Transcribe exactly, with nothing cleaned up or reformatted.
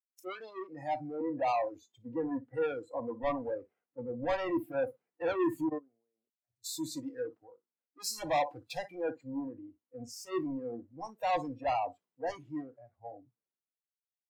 thirty-eight point five million dollars to begin repairs on the runway for the one eighty-fifth Air Refueling Wing at Sioux City Airport. This is about protecting our community and saving nearly one thousand jobs right here at home.